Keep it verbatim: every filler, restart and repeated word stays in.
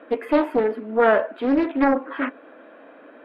successors were Juliet Low